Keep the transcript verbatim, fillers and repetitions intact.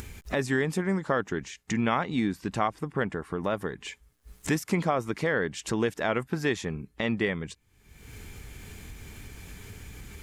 As you're inserting the cartridge, do not use the top of the printer for leverage. This can cause the carriage to lift out of position and damage.